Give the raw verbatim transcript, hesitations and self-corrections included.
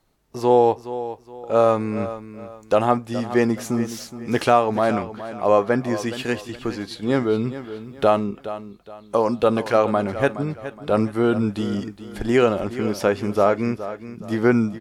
so, so ähm, ähm, dann haben die dann wenigstens eine klare Meinung. Aber wenn die sich richtig positionieren würden, dann äh, und dann eine klare Meinung hätten, dann würden die Verlierer in Anführungszeichen sagen, die würden